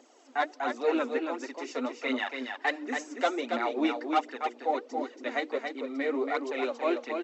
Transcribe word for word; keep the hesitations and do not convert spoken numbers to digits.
Act as well as the Constitution of Kenya. And this is coming a week after the court, the High Court in Meru actually halted